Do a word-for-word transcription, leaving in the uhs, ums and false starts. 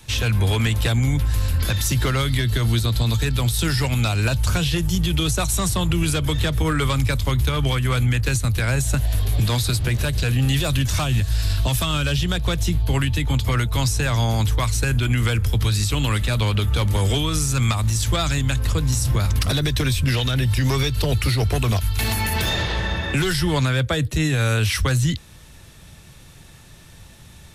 Michel Bromé-Camou, la psychologue que vous entendrez dans ce journal. La tragédie du Dossard cinq cent douze à Bocapole le vingt-quatre octobre. Johan Mettet s'intéresse dans ce spectacle à l'univers du trail. Enfin, la gym aquatique pour lutter contre le cancer en Thouarset. De nouvelles propositions dans le cadre d'Octobre Rose, mardi soir et mercredi soir. À la météo, la suite du journal et du mauvais temps, toujours pour demain. Le jour n'avait pas été euh, choisi